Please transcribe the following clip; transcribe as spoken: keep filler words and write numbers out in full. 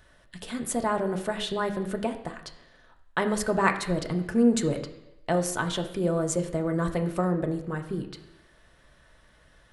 I can't set out on a fresh life and forget that. I must go back to it and cling to it, else I shall feel as if there were nothing firm beneath my feet.